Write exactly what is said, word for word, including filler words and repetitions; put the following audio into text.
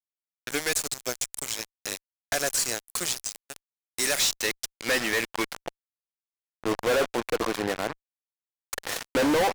Le maître d'ouvrage du projet est Alatria Cogetim et l'architecte Manuel Gautreau. Donc voilà pour le cadre général. Maintenant,